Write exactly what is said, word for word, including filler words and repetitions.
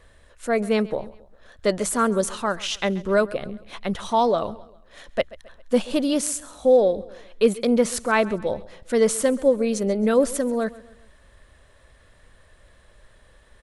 For example, that the sound was harsh and broken and hollow, but the hideous whole is indescribable for the simple reason that no similar